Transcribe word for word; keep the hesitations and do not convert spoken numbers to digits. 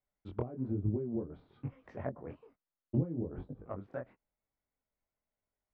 Biden's is way worse. Exactly. Way worse. I was saying.